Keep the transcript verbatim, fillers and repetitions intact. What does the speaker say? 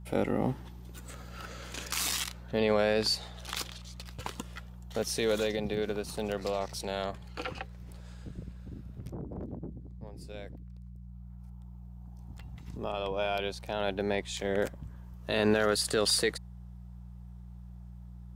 Federal. Anyways, let's see what they can do to the cinder blocks now. One sec. By the way, I just counted to make sure, and there was still six